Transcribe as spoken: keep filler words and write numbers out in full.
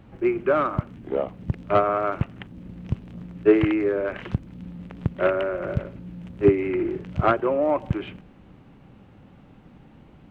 be done. Yeah. Uh, the uh, uh, the I don't want to